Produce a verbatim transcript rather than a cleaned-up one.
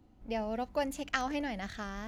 เดี๋ยวรบกวนเช็คเอาท์ให้หน่อยนะคะ